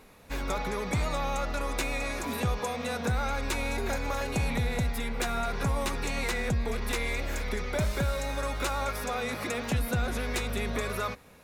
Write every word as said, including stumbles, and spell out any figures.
Как любила других, все помнят они, как манили тебя другие пути. Ты пепел в руках своих крепче зажми, теперь запомни.